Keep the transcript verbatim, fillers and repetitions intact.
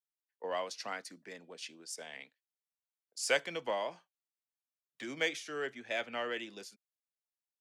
or I was trying to bend what she was saying. Second of all, do make sure if you haven't already listened